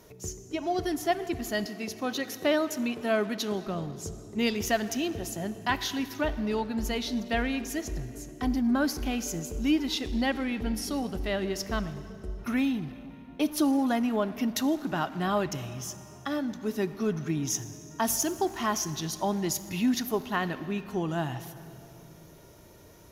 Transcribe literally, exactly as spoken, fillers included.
Yet more than seventy percent of these projects fail to meet their original goals. Nearly seventeen percent actually threaten the organization's very existence. And in most cases, leadership never even saw the failures coming. Green. It's all anyone can talk about nowadays, and with a good reason. As simple passengers on this beautiful planet we call Earth,